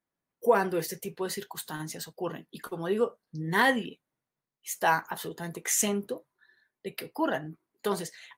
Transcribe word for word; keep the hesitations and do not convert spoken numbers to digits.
cuando este tipo de circunstancias ocurren. Y como digo, nadie está absolutamente exento de que ocurran. Entonces,